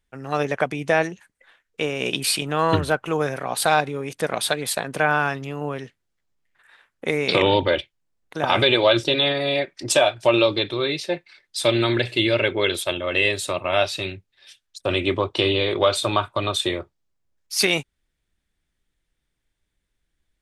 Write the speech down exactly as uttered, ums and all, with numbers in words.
¿no? de la capital, eh, y si no, Mm. ya clubes de Rosario, ¿viste? Rosario Central, Newell. eh, Súper. Ah, claro, pero igual tiene, o sea, por lo que tú dices, son nombres que yo recuerdo, San Lorenzo, Racing, son equipos que igual son más conocidos. sí,